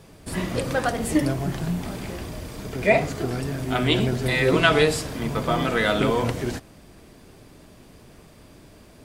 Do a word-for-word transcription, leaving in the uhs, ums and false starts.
¿Qué? A mí, eh, una vez mi papá me regaló